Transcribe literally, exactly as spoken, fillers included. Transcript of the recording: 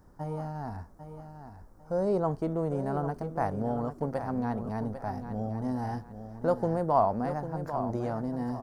ไอ้ย่าเฮ้ยลองคิดดูดีนะเรานัดกันแปดโมงแล้วคุณไปทำงานอีกงานหนึ่งแปดโมงเนี่ยนะแล้วคุณไม่บอกแม้กระทั่งคำเดียวเนี่ยนะ